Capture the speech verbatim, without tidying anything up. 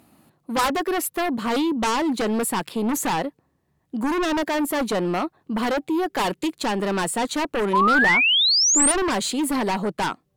वादग्रस्त भाई बाल जन्मसाखीनुसार गुरु नानकांचा जन्म भारतीय कार्तिक चांद्रमासाच्या पौर्णिमेला पूर्णमाशी झाला होता.